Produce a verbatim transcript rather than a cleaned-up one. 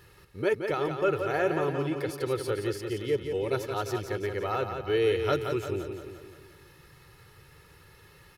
میں کام پر غیر معمولی کسٹمر سروس کے لیے بونس حاصل کرنے کے بعد بے حد خوش ہوں۔